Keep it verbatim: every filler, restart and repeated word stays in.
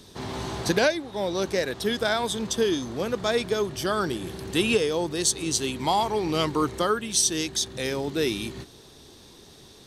Today we're going to look at a two thousand two Winnebago Journey D L. This is the model number thirty-six L D.